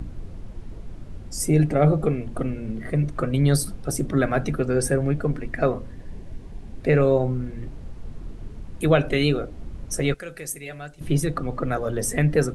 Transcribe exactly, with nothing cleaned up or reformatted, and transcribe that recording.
Sí, el trabajo con, con, gen- con niños así problemáticos debe ser muy complicado, pero mm, igual te digo, o sea, yo creo que sería más difícil como con adolescentes